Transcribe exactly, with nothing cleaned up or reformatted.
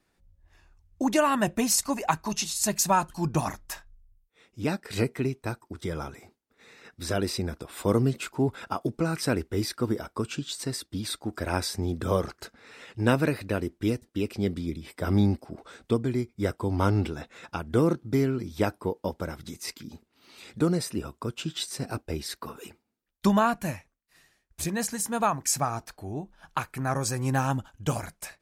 Uděláme pejskovi a kočičce k svátku dort. Jak řekli, tak udělali. Vzali si na to formičku a uplácali pejskovi a kočičce z písku krásný dort. Navrch dali pět pěkně bílých kamínků, to byly jako mandle a dort byl jako opravdický. Donesli ho kočičce a pejskovi. Tu máte. Přinesli jsme vám k svátku a k narozeninám dort.